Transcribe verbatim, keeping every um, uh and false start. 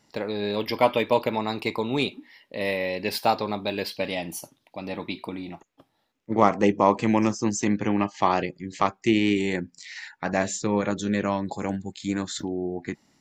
Tra, eh, ho giocato ai Pokémon anche con Wii eh, ed è stata una bella esperienza quando ero piccolino. Guarda, i Pokémon sono sempre un affare, infatti adesso ragionerò ancora un pochino su che